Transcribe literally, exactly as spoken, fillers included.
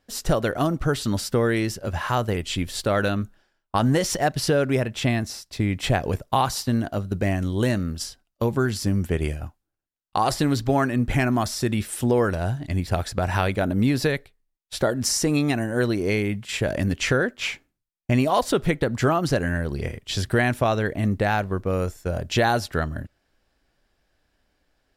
tell their own personal stories of how they achieved stardom. On this episode, we had a chance to chat with Austin of the band Limbs over Zoom video. Austin was born in Panama City, Florida, and he talks about how he got into music, started singing at an early age uh, in the church, and he also picked up drums at an early age. His grandfather and dad were both uh, jazz drummers.